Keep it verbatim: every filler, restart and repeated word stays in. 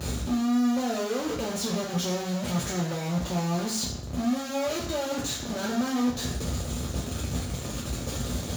No, answered Emma Jane after a long pause. No, I don't. Not a mite.